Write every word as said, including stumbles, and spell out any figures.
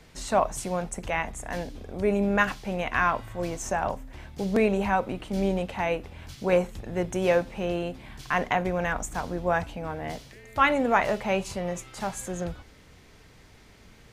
shots you want to get, and really mapping it out for yourself will really help you communicate with the D O P and everyone else that will be working on it. Finding the right location is just as important.